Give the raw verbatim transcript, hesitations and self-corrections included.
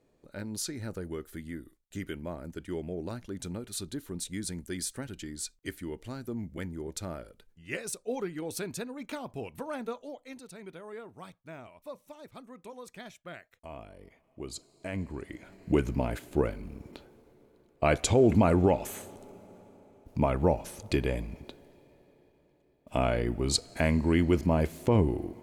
and see how they work for you. Keep in mind that you're more likely to notice a difference using these strategies if you apply them when you're tired. Yes, order your Centenary carport, veranda, or entertainment area right now for five hundred dollars cash back. I was angry with my friend. I told my wrath. My wrath did end. I was angry with my foe.